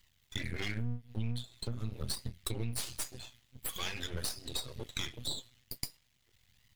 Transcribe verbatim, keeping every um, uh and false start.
die Höhe und der Anlass liegt grundsätzlich im freien Ermessen des Arbeitgebers.